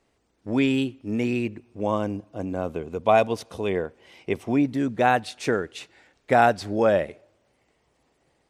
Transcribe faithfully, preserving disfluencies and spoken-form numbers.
We need one another. The Bible's clear. If we do God's church, God's way,